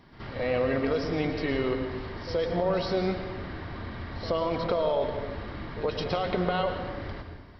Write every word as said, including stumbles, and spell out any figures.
And we're going to be listening to Sight Morrison. Song's called What You Talking About?